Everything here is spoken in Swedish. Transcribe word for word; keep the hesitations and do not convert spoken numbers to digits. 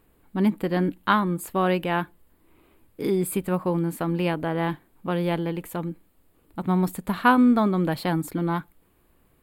Man är inte den ansvariga i situationen som ledare vad det gäller liksom att man måste ta hand om de där känslorna.